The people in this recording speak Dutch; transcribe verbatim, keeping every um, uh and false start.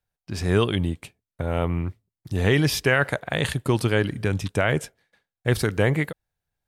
Het is heel uniek. Um, je hele sterke eigen culturele identiteit heeft er denk ik